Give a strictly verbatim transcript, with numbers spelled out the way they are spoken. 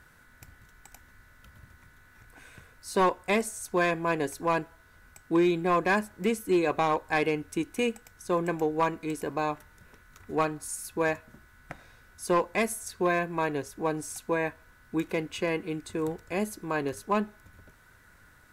So x squared minus one. We know that this is about identity. So number one is about one square. So x squared minus one square we can change into s minus one.